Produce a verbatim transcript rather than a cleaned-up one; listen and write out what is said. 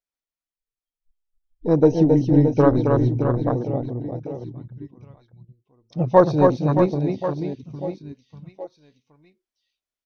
and that He will bring trouble to my family. Unfortunately for me, unfortunately for me,